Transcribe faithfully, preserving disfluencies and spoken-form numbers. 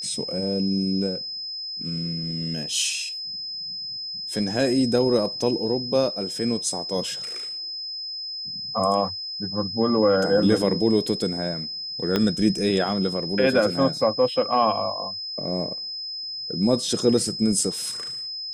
سؤال. ماشي. في نهائي دوري أبطال أوروبا ألفين وتسعتاشر، اه ليفربول وريال مدريد. ليفربول وتوتنهام وريال مدريد، ايه يا عم، ليفربول ايه ده وتوتنهام. ألفين وتسعتاشر؟ اه اه اه اه الماتش خلص اتنين صفر.